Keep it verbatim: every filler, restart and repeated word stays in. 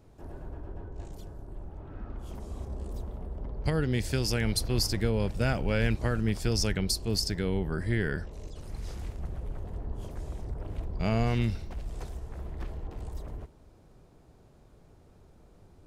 Part of me feels like I'm supposed to go up that way, and part of me feels like I'm supposed to go over here. Um...